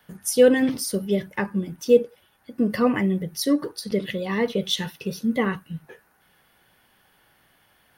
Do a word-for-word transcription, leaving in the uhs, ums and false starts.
Aktionen, so wird argumentiert, hätten kaum einen Bezug zu den realwirtschaftlichen Daten.